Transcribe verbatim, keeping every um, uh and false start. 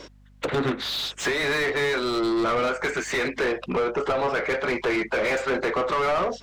Sí, sí, la verdad es que se siente. Ahorita estamos aquí a treinta y tres, treinta y cuatro grados